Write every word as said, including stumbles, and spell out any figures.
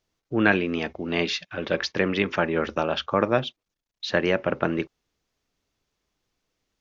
Una línia que uneix els extrems inferiors de les cordes seria perpendicular.